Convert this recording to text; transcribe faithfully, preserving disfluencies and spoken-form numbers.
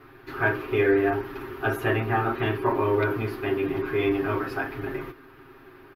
criteria of setting down a plan for oil revenue spending and creating an oversight committee.